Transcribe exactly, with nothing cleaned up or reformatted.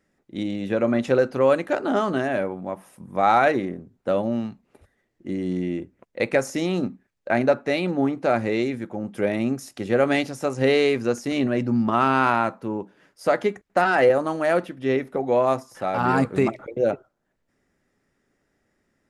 E geralmente eletrônica não, né? Uma vai, então e é que assim, ainda tem muita rave com trance, que geralmente essas raves assim, no meio do mato. Só que tá, é, não é o tipo de rave que eu gosto, sabe? Ah, Eu- Uma ente- coisa,